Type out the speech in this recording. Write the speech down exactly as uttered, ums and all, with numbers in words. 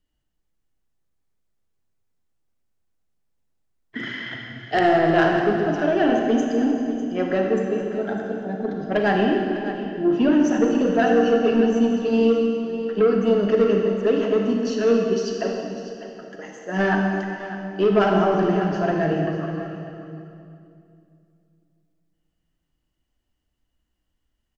آه لا، انا كنت بتفرج على سبيس تون. هي بجد سبيس تون اكتر قناه كنت بتفرج عليه. وفي واحده صاحبتي كانت بقى بتحب ام بي سي ثلاثة، كلوديان وكده. كانت بالنسبه لي الحاجات دي تشتغل دش قوي. كنت بحسها ايه بقى الهوز اللي احنا بنتفرج عليه ده.